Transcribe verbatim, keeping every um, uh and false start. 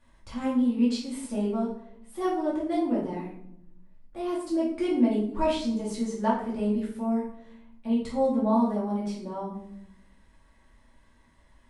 Time he reached the stable, several of the men were there. They asked him a good many questions as to his luck the day before, and he told them all they wanted to know.